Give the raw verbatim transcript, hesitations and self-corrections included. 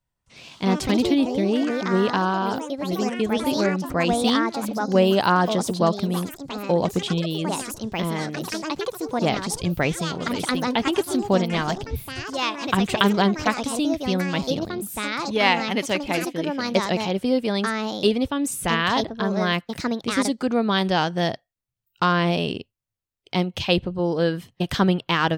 And twenty twenty-three, we are living fearlessly. We're embracing. We are just welcoming all opportunities. Yeah, just embracing. And I think, I think it's important. Yeah, now. just embracing all of those I'm, things. I'm I think it's important now. Like, yeah, and it's I'm, okay I'm, I'm practicing okay feeling my feelings. Even if I'm sad, yeah, like, and it's okay to feel your feelings. It's okay to feel your feelings. Even if I'm sad, I'm like, this is a good reminder that I am capable of yeah, coming out of